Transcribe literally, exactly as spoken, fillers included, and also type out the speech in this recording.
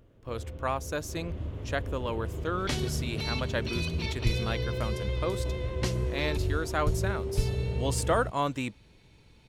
Post-processing, check the lower third to see how much I boost each of these microphones in post, and here's how it sounds. We'll start on the